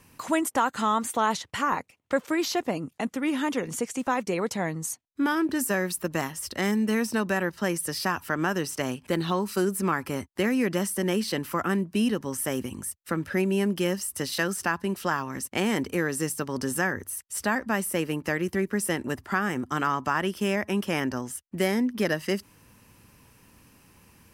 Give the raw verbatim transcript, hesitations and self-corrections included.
Quince.com slash pack for free shipping and three sixty-five day returns. Mom deserves the best, and there's no better place to shop for Mother's Day than Whole Foods Market. They're your destination for unbeatable savings, from premium gifts to show-stopping flowers and irresistible desserts. Start by saving thirty-three percent with Prime on all body care and candles. Then get a fifty